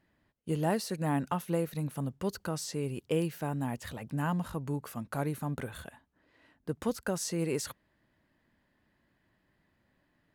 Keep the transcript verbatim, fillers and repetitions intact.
Je luistert naar een aflevering van de podcastserie Eva naar het gelijknamige boek van Carrie van Brugge. De podcastserie is